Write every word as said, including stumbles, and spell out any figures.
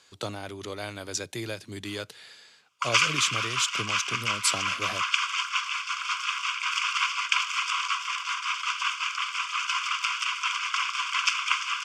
A tanár úrról elnevezett életműdíjat. Az elismerést most nyolcan vehet.